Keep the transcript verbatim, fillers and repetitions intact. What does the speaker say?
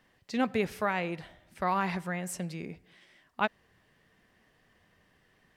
Do not be afraid, for I have ransomed you. I